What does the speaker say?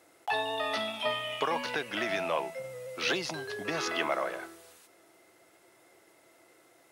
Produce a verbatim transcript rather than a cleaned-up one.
Проктоглевинол. Жизнь без геморроя.